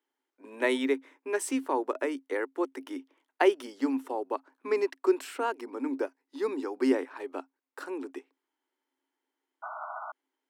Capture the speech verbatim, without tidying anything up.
ꯅꯩꯔꯦ! ꯉꯁꯤ ꯐꯥꯎꯕ ꯑꯩ ꯑꯦꯌꯔꯄꯣꯔꯠꯇꯒꯤ ꯑꯩꯒꯤ ꯌꯨꯝ ꯐꯥꯎꯕ ꯃꯤꯅꯤꯠ ꯀꯨꯟꯊ꯭ꯔꯥꯒꯤ ꯃꯅꯨꯡꯗ ꯌꯨꯝ ꯌꯧꯕ ꯌꯥꯏ ꯍꯥꯏꯕ ꯈꯪꯂꯨꯗꯦ꯫